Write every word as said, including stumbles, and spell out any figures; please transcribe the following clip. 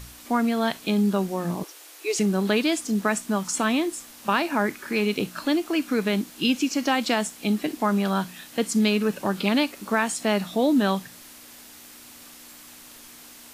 formula in the world. Using the latest in breast milk science, ByHeart created a clinically proven, easy-to-digest infant formula that's made with organic, grass-fed whole milk